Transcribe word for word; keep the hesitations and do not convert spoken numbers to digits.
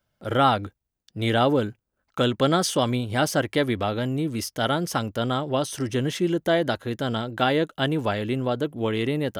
राग, निरावल, कल्पनास्वामी ह्या सारक्या विभागांनी विस्तारान सांगतना वा सृजनशीलताय दाखयतना गायक आनी व्हायोलीन वादक वळेरेंत येतात.